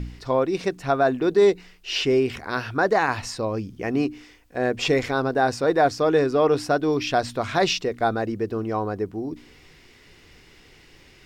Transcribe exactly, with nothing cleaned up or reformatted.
تاریخ تولد شیخ احمد احصایی، یعنی شیخ احمد احصایی در سال هزار و صد و شصت و هشت قمری به دنیا آمده بود.